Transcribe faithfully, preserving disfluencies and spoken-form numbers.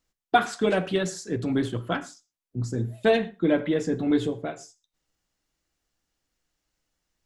parce que la pièce est tombée sur face, donc c'est le fait que la pièce est tombée sur face,